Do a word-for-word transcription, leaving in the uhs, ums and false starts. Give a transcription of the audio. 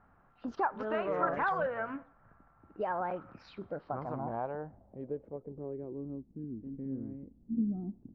He's got really thanks for telling him. Yeah, like super fucking. Doesn't matter. Hey, they fucking probably got low health too. Right. Yeah.